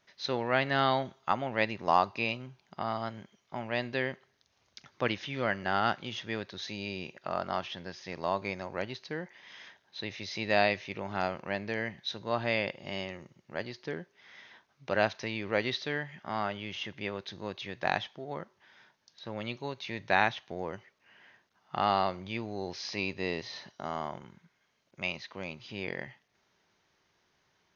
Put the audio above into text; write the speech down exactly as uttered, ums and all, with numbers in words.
So right now I'm already logged in on on Render, but if you are not, you should be able to see uh, an option that say login or register. So if you see that, if you don't have Render, so go ahead and register. But after you register, uh, you should be able to go to your dashboard. So when you go to your dashboard, um, you will see this um, main screen here.